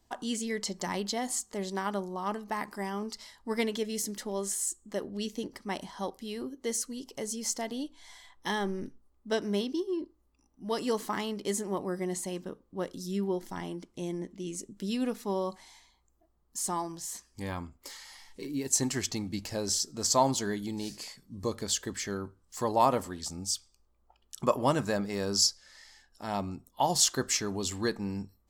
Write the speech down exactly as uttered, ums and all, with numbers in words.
easier to digest. There's not a lot of background. We're going to give you some tools that we think might help you this week as you study. Um, but maybe what you'll find isn't what we're going to say, but what you will find in these beautiful Psalms. Yeah. It's interesting because the Psalms are a unique book of Scripture for a lot of reasons. But one of them is um, all Scripture was written